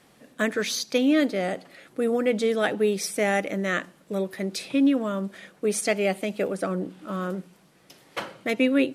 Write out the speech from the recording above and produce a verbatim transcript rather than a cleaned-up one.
understand it, we want to do like we said in that little continuum we studied. I think it was on, um, maybe week